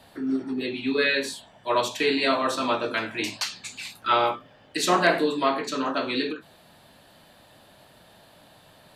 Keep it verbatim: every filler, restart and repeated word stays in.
to move to maybe U S or Australia or some other country. Uh, it's not that those markets are not available.